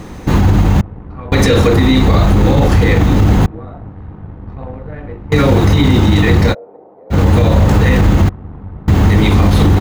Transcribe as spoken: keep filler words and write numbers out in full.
เขาไปเจอคนที่ดีกว่าผมก็โอเคว่าเขาได้ไปเที่ยวที่ดีๆด้วยกัน